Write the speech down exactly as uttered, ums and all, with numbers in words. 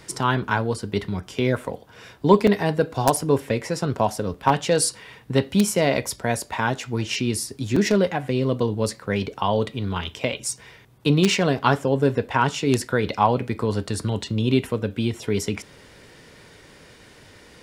This time I was a bit more careful. Looking at the possible fixes and possible patches, the P C I Express patch, which is usually available, was grayed out in my case. Initially, I thought that the patch is grayed out because it is not needed for the B three sixty.